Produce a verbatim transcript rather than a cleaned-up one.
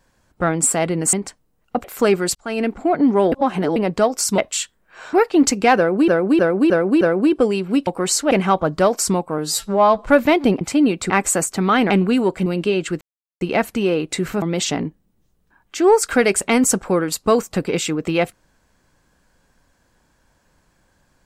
Burns said in a statement. Up flavors play an important role in helping adult smokers. Working together, we we we we we believe we smokers can help adult smokers while preventing continued to access to minors, and we will continue to engage with the F D A to fulfill our mission. Juul's critics and supporters both took issue with the F D A.